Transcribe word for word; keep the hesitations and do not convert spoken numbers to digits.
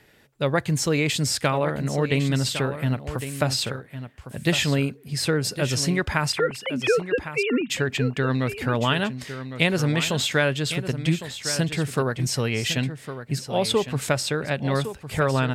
a reconciliation scholar, an ordained minister, and a professor. Additionally, he serves as a senior pastor as a senior pastor church in Durham, North Carolina, and as a missional strategist with the Duke Center for Reconciliation. He's also a professor at North Carolina